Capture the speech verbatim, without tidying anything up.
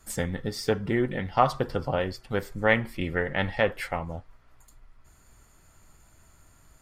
Hudson is subdued and hospitalized with brain fever and head trauma.